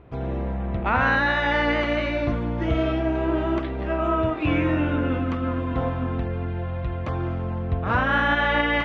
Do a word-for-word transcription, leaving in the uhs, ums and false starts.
I think of you. I